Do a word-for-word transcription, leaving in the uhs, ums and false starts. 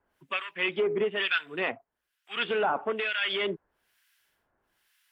곧바로 벨기에 브뤼셀을 방문해 우르슐라 폰 데어 라이엔